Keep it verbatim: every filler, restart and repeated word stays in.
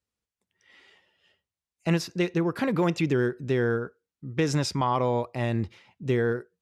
And it's, they, they were kind of going through their, their business model and their